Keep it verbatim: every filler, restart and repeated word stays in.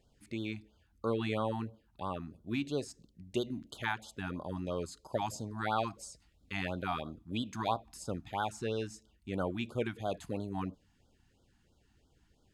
early on. Um, we just didn't catch them on those crossing routes, and um, we dropped some passes. You know, we could have had twenty-one